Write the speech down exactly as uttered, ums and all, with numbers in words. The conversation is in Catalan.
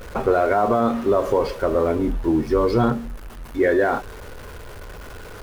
Aplegava la fosca de la nit plujosa i allà,